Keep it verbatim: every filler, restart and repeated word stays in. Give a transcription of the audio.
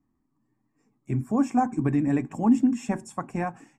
Im Vorschlag über den elektronischen Geschäftsverkehr